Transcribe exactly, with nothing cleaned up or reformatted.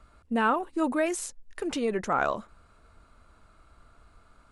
Now, Your Grace, continue the trial.